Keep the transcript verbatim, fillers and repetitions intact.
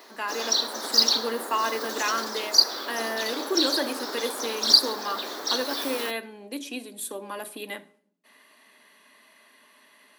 magari alla professione che vuole fare da grande, eh, ero curiosa di sapere se, insomma, avevate deciso, insomma, alla fine.